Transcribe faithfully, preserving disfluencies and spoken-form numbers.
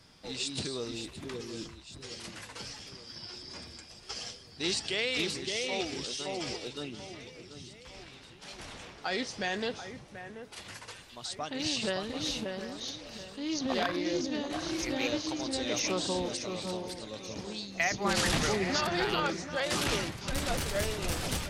He's too elite. Too elite. This game this is game so annoying. Are you Spanish? Are you Spanish? My Spanish. Spanish. Spanish. Yeah, you. Everyone remember. No, he's Australian. He's Australian.